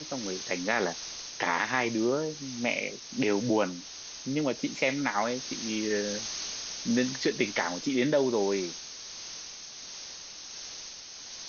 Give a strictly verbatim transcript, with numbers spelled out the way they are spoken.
xong rồi thành ra là cả hai đứa mẹ đều buồn. Nhưng mà chị xem nào ấy, chị nên chuyện tình cảm của chị đến đâu rồi?